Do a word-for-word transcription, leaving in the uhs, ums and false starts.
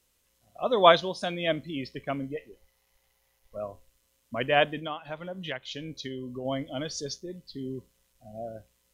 Otherwise, we'll send the M Ps to come and get you. Well, my dad did not have an objection to going unassisted to uh,